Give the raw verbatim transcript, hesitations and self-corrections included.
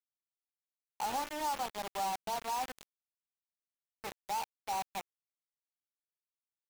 aho niho abanyarwanda bari